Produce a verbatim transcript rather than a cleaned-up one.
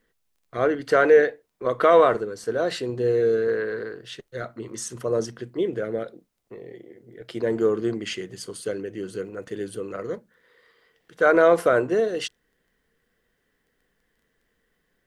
Abi bir tane vaka vardı mesela. Şimdi e, şey yapmayayım, isim falan zikretmeyeyim de ama e, yakinen gördüğüm bir şeydi sosyal medya üzerinden, televizyonlardan. Bir tane hanımefendi